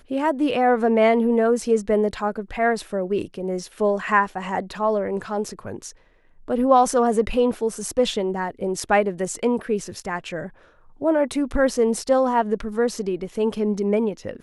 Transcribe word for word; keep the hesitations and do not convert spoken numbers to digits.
He had the air of a man who knows he has been the talk of Paris for a week and is full half a had taller in consequence, but who also has a painful suspicion that, in spite of this increase of stature, one or two persons still have the perversity to think him diminutive.